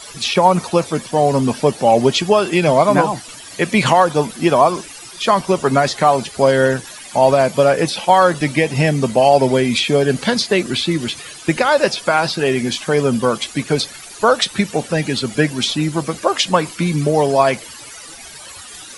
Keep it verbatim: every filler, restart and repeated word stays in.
Sean Clifford throwing him the football, which was, you know, I don't no. know. It'd be hard to, you know, I, Sean Clifford, nice college player, all that, but it's hard to get him the ball the way he should. And Penn State receivers, the guy that's fascinating is Treylon Burks, because Burks people think is a big receiver, but Burks might be more like